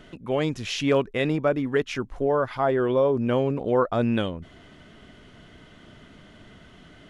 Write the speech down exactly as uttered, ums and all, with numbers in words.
going to shield anybody, rich or poor, high or low, known or unknown.